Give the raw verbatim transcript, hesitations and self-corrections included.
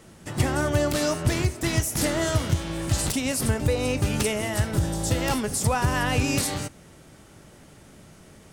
will beat this town. Just kiss me, baby, and tell me twice.